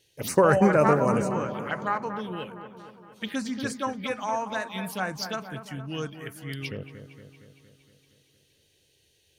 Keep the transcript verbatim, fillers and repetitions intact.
for oh, another one. Would. I probably would. Because you just don't get all that inside stuff that you would if you... Sure, sure, sure, sure.